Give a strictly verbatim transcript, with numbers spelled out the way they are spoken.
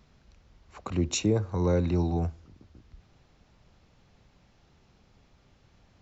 включи лалилу